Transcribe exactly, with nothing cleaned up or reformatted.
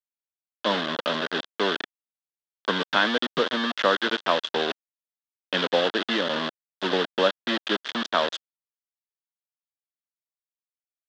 owned under his authority. From the time that he put him in charge of his household and of all that he owned, the Lord blessed the Egyptian's house